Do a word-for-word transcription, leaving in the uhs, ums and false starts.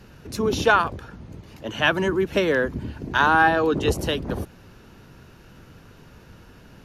to a shop and having it repaired, I will just take the